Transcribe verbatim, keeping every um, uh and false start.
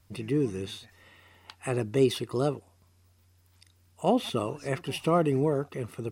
to do this at a basic level. Also, after starting work and for the